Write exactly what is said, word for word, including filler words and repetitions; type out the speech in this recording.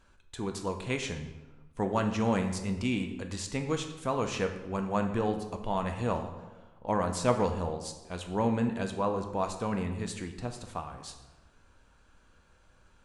to its location, for one joins indeed a distinguished fellowship when one builds upon a hill, or on several hills, as Roman as well as Bostonian history testifies.